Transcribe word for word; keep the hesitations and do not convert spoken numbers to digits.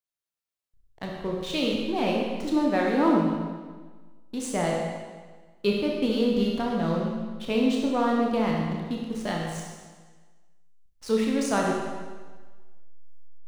And quoth she, Nay, 'tis my very own. He said, If it be indeed thine own, change the rhyme again and keep the sense. So she recited,